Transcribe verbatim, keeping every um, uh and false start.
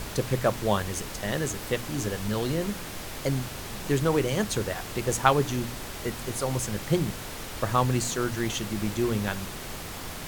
to pick up one? Is it ten? Is it fifty? Is it a million? And there's no way to answer that, because how would you, it, it's almost an opinion for how many surgeries should you be doing on